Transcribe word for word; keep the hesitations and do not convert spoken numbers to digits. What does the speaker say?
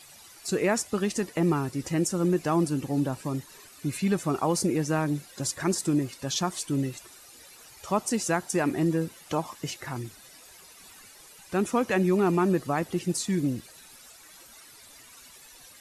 Zuerst berichtet Emma, die Tänzerin mit Down-Syndrom, davon, wie viele von außen ihr sagen, das kannst du nicht, das schaffst du nicht. Trotzig sagt sie am Ende, doch, ich kann. Dann folgt ein junger Mann mit weiblichen Zügen.